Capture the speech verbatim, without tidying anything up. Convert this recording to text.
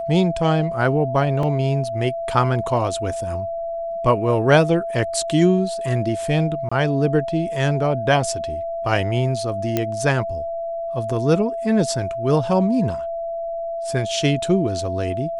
Meantime, I will by no means make common cause with them, but will rather excuse and defend my liberty and audacity by means of the example of the little innocent Wilhelmina, since she too is a lady,